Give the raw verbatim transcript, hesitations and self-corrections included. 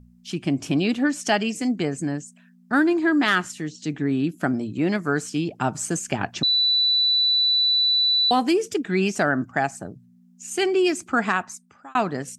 She continued her studies in business, earning her master's degree from the University of Saskatchewan. While these degrees are impressive, Cindy is perhaps proudest